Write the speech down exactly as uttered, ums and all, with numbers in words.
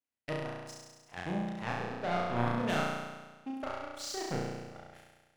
At last, having paddled about long enough, he thought of settling in life.